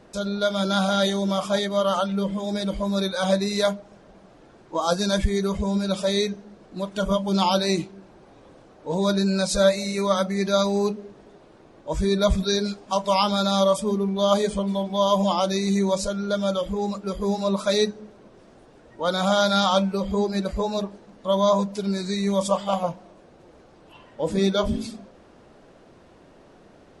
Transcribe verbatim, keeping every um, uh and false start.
وسلم نهى يوم خيبر عن لحوم الحمر الأهلية وأذن في لحوم الخيل متفق عليه، وهو للنسائي وأبي داود. وفي لفظ أطعمنا رسول الله صلى الله عليه وسلم لحوم, لحوم الخيل ونهانا عن لحوم الحمر، رواه الترمذي وصححه. وفي لفظ